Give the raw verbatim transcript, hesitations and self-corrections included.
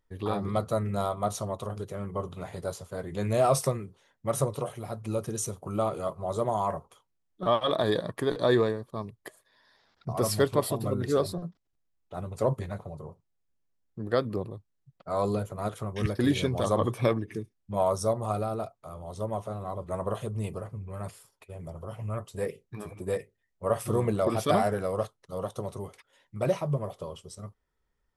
اغلبي. عامة مرسى مطروح بتعمل برضو ناحيتها سفاري، لأن هي أصلا مرسى مطروح لحد دلوقتي لسه كلها يعني معظمها عرب. اه لا هي كده، ايوه ايوه فاهمك. انت عرب سافرت مطروح مرسى هم مطروح قبل اللي كده سايقين. اصلا؟ أنا متربي هناك في مطروح. بجد والله؟ اه والله، فأنا عارف، أنا بقول لك قلتليش إيه انت على الحوار معظمها. ده قبل كده. معظمها لا لا معظمها فعلا عرب. ده أنا بروح يا ابني، بروح من وأنا في كام، أنا بروح من وأنا ابتدائي في مم. ابتدائي. بروح في مم. رومل، لو كل حتى سنة؟ عارف، لو رحت لو رحت مطروح. بقالي حبة ما رحتهاش، بس أنا